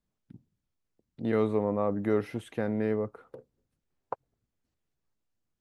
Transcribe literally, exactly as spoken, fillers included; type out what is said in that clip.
İyi o zaman abi, görüşürüz, kendine iyi bak.